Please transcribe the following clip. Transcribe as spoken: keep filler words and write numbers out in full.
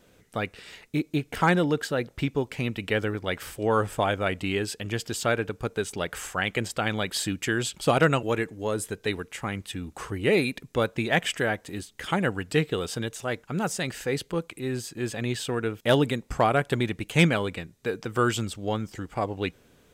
Like, it, it kind of looks like people came together with like four or five ideas and just decided to put this like Frankenstein-like sutures. So I don't know what it was that they were trying to create, but the extract is kind of ridiculous. And it's like, I'm not saying Facebook is is any sort of elegant product. I mean, it became elegant. The, the versions one through probably